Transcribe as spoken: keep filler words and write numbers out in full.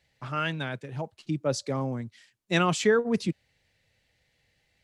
behind that that helped keep us going. And I'll share with you